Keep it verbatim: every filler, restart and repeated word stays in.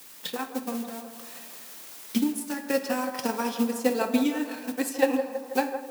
Schlaf bekommen darf. Dienstag der Tag, da war ich ein bisschen labil, ein bisschen... Ne?